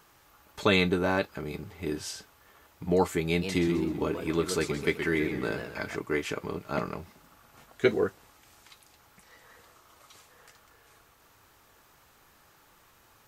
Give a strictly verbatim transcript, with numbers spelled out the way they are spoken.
play into that. I mean, his morphing into, into what, what he looks, looks like, like in Victory, Victory in the, the actual Great Shot mode. I don't know. Could work.